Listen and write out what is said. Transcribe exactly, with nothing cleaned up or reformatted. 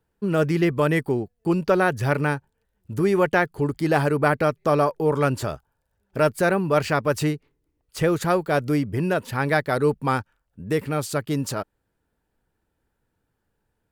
नदीले बनेको कुन्तला झरना दुईवटा खुड्किलाहरूबाट तल ओर्लन्छ र चरम वर्षापछि छेउछाउका दुई भिन्न छाँगाका रूपमा देख्न सकिन्छ।